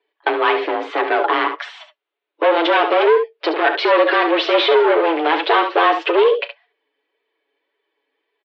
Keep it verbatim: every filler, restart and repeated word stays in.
A life in several acts. Will you drop in to part two of the conversation where we left off last week?